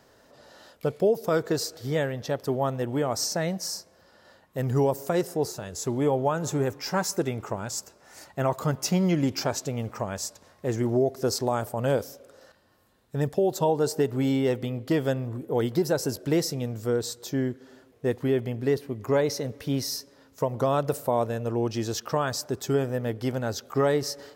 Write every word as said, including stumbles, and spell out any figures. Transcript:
But Paul focused here in chapter one that we are saints and who are faithful saints. So we are ones who have trusted in Christ and are continually trusting in Christ as we walk this life on earth. And then Paul told us that we have been given, or he gives us his blessing in verse two, that we have been blessed with grace and peace from God the Father and the Lord Jesus Christ. The two of them have given us grace